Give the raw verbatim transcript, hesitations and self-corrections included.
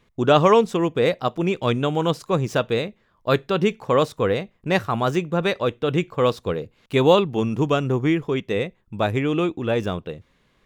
উদাহৰণস্বৰূপে, আপুনি অন্যমনস্ক হিচাপে অত্যধিক খৰচ কৰে নে সামাজিকভাৱে অত্যধিক খৰচ কৰে (কেৱল বন্ধু-বান্ধৱীৰ সৈতে বাহিৰলৈ ওলাই যাওঁতে)?